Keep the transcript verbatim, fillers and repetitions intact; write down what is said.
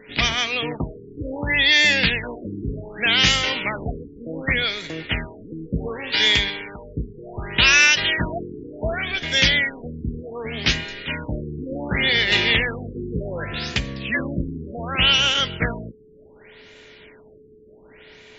follow the wind. Now my life is closing. I give everything to you. You